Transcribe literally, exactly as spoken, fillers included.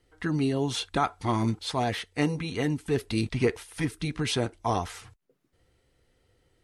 meals.com slash NBN50 to get fifty percent off.